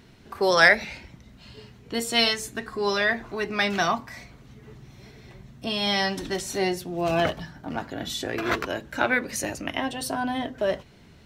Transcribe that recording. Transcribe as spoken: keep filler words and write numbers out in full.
cooler. This is the cooler with my milk. And this is what, I'm not gonna show you the cover because it has my address on it, but